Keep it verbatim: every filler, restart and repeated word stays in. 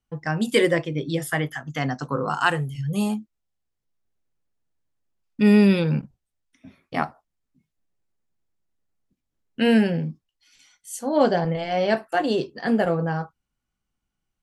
なんか見てるだけで癒されたみたいなところはあるんだよね。うん。いや、うん。そうだね。やっぱり、なんだろうな。